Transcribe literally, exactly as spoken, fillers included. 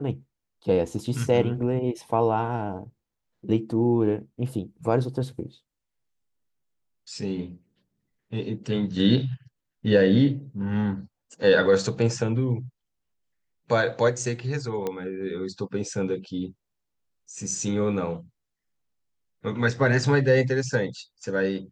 também. Que é assistir série em Uhum. inglês, falar, leitura, enfim, várias outras coisas. Sim, E- entendi. E aí, hum, é, agora estou pensando, pa- pode ser que resolva, mas eu estou pensando aqui se sim ou não. Mas parece uma ideia interessante. Você vai